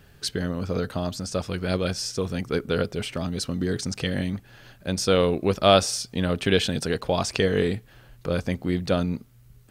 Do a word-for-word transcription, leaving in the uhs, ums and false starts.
experiment with other comps and stuff like that, but I still think that they're at their strongest when Bjergsen's carrying. And so with us, you know, traditionally it's like a Quas carry, but I think we've done